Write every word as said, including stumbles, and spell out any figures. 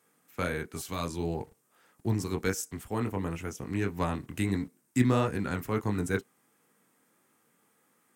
Weil das war so, unsere besten Freunde von meiner Schwester und mir waren, gingen immer in einem vollkommenen Selbst